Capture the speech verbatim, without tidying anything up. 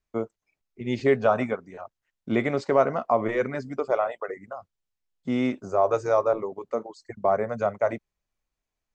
initiate जारी कर दिया, लेकिन उसके बारे में अवेयरनेस भी तो फैलानी पड़ेगी ना, कि ज्यादा से ज्यादा लोगों तक उसके बारे में जानकारी